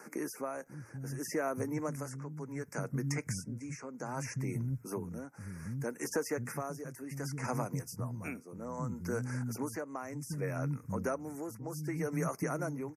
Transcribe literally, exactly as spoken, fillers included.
ist, weil es ist ja, wenn jemand was komponiert hat mit Texten, die schon dastehen, so, ne, dann ist das ja quasi, als würde ich das covern jetzt nochmal, so, ne, und äh, es muss ja meins werden. Und da muss, musste ich irgendwie auch die anderen Jungs